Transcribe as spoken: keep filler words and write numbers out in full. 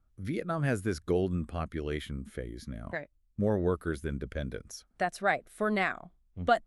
Vietnam has this golden population phase now. Right. More workers than dependents. That's right, for now. Mm. But